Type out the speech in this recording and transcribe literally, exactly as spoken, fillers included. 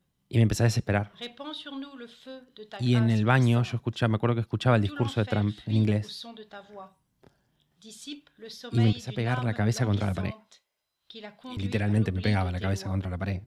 Y me empecé a desesperar. Répands sur nous le feu de ta Y en grâce el baño yo puissante. escuchaba, me acuerdo que escuchaba el Que tout discurso de l'enfer Trump en fuit au inglés son de ta voix. Dissipe le y me sommeil empecé a d'une pegar la âme cabeza contra la pared. languissante qui la Y conduit à literalmente me pegaba la l'obliété des cabeza lois. contra la pared.